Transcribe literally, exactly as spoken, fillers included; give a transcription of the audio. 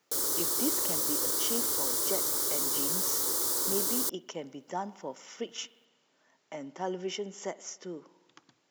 If this can be achieved for jet engines, maybe it can be done for fridge and television sets too.